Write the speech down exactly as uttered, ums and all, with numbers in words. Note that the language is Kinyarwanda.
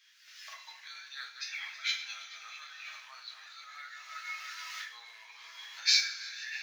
amashanyarazi arahari, amazi meza arahari, iyo nasezeye